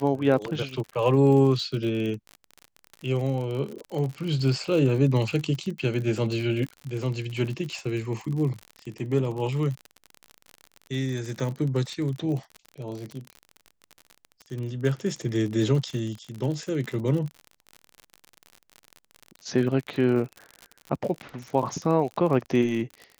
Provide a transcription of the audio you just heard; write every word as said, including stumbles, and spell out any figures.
Bon, oui, après, je... Roberto Carlos, les... Et en, euh, en plus de cela, il y avait dans chaque équipe, il y avait des, individu- des individualités qui savaient jouer au football, qui étaient belles à voir jouer. Et elles étaient un peu bâties autour de leurs équipes. C'était une liberté, c'était des, des gens qui, qui dansaient avec le ballon. C'est vrai que après on peut voir ça encore avec des,